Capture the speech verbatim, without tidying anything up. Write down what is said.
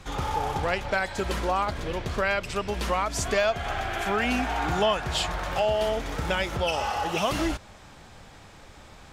Going right back to the block, little crab dribble, drop step, free lunch all night long. Are you hungry?